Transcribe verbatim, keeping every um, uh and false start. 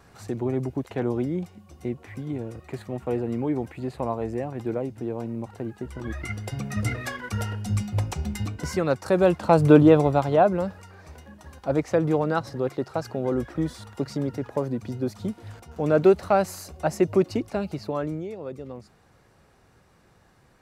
C'est brûler beaucoup de calories et puis euh, qu'est-ce que vont faire les animaux? Ils vont puiser sur la réserve et de là il peut y avoir une mortalité qui en découle. Ici on a de très belles traces de lièvre variables. Avec celle du renard, ça doit être les traces qu'on voit le plus proximité proche des pistes de ski. On a deux traces assez petites hein, qui sont alignées, on va dire dans le